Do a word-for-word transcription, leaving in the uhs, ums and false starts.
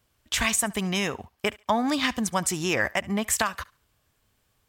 Try something new. It only happens once a year at Knix dot com.